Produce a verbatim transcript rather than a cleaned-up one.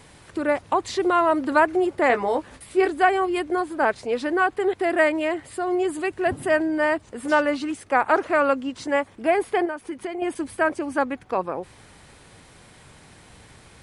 które otrzymałam dwa dni temu, stwierdzają jednoznacznie, że na tym terenie są niezwykle cenne znaleziska archeologiczne, gęste nasycenie substancją zabytkową.